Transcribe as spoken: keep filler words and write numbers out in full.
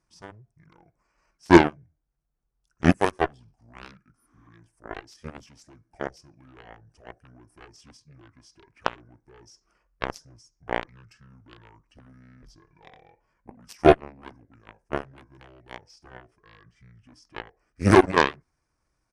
some, you know. So, A-Five Five was a great experience for us. He was just, like, constantly um, talking with us, just, you know, just uh, chatting with us, asking us about YouTube and our activities, and uh, what we struggle with, what we have fun with, and all that stuff, and he just, uh, he had that